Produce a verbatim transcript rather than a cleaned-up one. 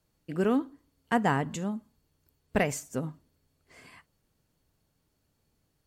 allegro, adagio, presto.